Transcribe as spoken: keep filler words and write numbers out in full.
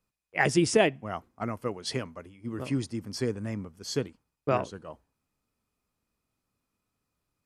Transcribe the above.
As he said. Well, I don't know if it was him, but he, he refused well, to even say the name of the city well, years ago.